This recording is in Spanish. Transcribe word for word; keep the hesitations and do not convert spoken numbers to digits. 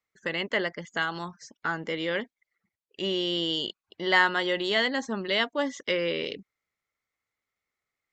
diferente a la que estábamos anterior y la mayoría de la asamblea pues eh,